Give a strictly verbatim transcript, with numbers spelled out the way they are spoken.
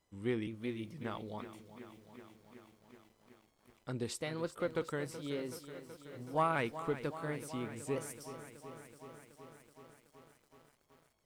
really, really do not want to understand what cryptocurrency is, why cryptocurrency exists,